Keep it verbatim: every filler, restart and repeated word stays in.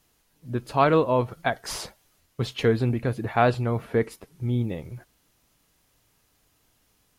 The title of "X" was chosen because it has no fixed meaning.